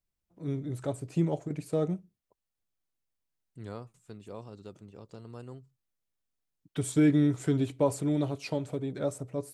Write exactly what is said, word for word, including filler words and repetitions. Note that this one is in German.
Und ins ganze Team auch, würde ich sagen. Ja, finde ich auch. Also da bin ich auch deiner Meinung. Deswegen finde ich, Barcelona hat schon verdient, erster Platz